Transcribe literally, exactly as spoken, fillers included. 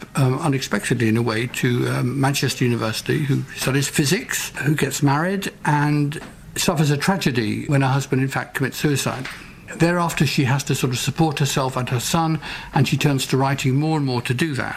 um, unexpectedly in a way to um, Manchester University, who studies physics, who gets married and suffers a tragedy when her husband in fact commits suicide. Thereafter she has to sort of support herself and her son, and she turns to writing more and more to do that.